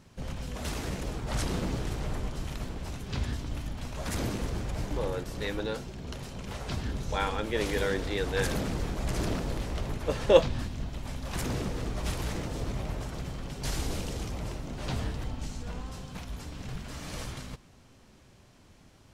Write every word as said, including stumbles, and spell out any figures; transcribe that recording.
Come on, stamina. Wow, I'm getting good R N G on that.